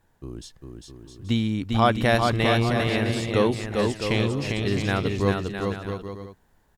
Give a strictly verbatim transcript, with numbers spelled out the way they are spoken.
The podcast name and scope change is now the Broke.